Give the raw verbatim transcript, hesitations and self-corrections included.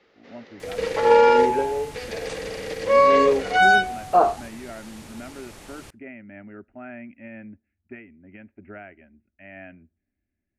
once we got there. When I first met you, I remember the first game, man, we were playing in Dayton against the Dragons, and